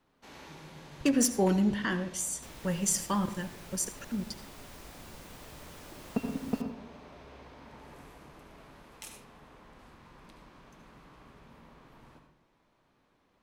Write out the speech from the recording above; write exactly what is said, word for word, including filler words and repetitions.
He was born in Paris, where his father was a promoter.